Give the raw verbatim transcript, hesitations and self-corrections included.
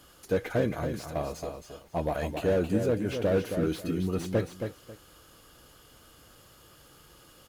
ist er kein Eistase, aber ein Kerl dieser Gestalt flößte ihm Respekt.